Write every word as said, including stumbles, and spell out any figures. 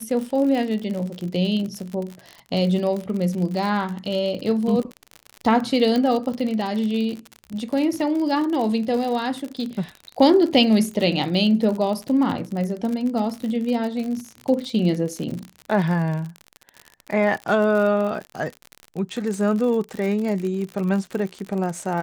se eu for viajar de novo aqui dentro, se eu for é, de novo para o mesmo lugar, é, eu vou estar tá tirando a oportunidade de, de conhecer um lugar novo. Então, eu acho que quando tem o estranhamento, eu gosto mais. Mas eu também gosto de viagens curtinhas, assim. Aham. É, ah, a- utilizando o trem ali, pelo menos por aqui, pela essa